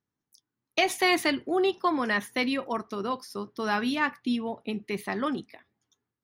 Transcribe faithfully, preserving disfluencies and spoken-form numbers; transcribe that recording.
Este es el único monasterio ortodoxo todavía activo en Tesalónica.